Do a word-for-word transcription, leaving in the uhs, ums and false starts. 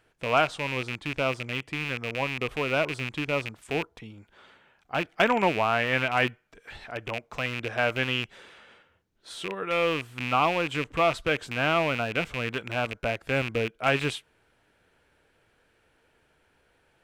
The last one was in two thousand eighteen, and the one before that was in two thousand fourteen. I, I don't know why, and I, I don't claim to have any sort of knowledge of prospects now, and I definitely didn't have it back then, but I just